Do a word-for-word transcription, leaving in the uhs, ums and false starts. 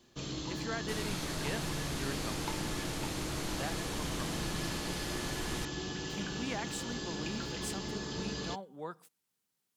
If your identity is your gift, you're in trouble. That or trouble. Can we actually believe that something we don't work for